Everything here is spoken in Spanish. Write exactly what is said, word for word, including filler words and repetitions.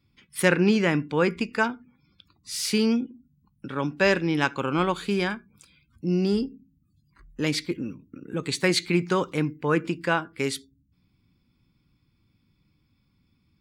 cernida en poética, sin romper ni la cronología ni la lo que está inscrito en poética, que es